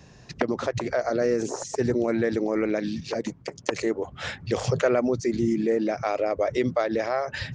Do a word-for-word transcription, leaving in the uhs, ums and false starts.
Democratic Alliance se lengolo le lengolo la ditletlebo, lekgotla la motse le ile la araba, empa le ha